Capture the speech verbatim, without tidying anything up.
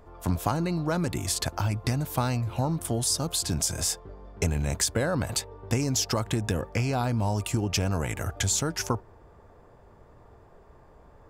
from finding remedies to identifying harmful substances. In an experiment, they instructed their A I molecule generator to search for